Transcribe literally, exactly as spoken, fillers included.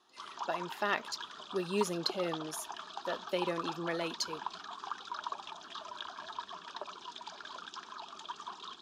but in fact we're using terms that they don't even relate to.